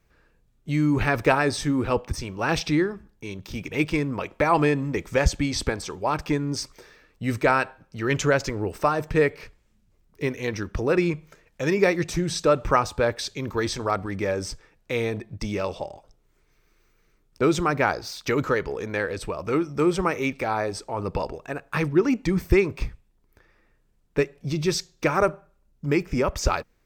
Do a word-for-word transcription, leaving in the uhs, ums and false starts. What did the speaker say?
You have guys who helped the team last year in Keegan Aiken, Mike Bauman, Nick Vespi, Spencer Watkins. You've got your interesting Rule five pick in Andrew Paletti. And then you got your two stud prospects in Grayson Rodriguez and D L Hall. Those are my guys. Joey Crable in there as well. Those, those are my eight guys on the bubble. And I really do think that you just got to make the upside.